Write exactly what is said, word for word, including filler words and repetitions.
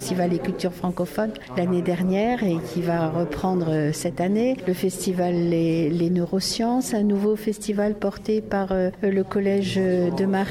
Festival Écriture francophone l'année dernière et qui va reprendre cette année. Le festival Les, les Neurosciences, un nouveau festival porté par le collège de Marie.